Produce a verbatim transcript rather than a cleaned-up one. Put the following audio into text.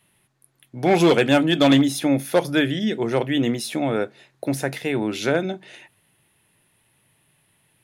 Bonjour et bienvenue dans l'émission Force de vie. Aujourd'hui, une émission euh, consacrée aux jeunes.